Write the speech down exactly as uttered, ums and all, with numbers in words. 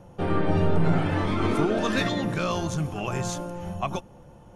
For all the little girls and boys, I've got